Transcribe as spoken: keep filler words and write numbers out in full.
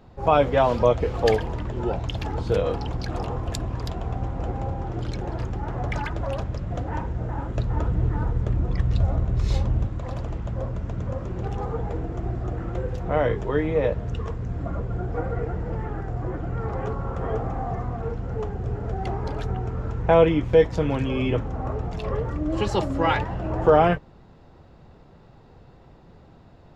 Five gallon bucket full. Yeah. So. All right, where are you at? How do you fix them when you eat them? Just a fry. Fry?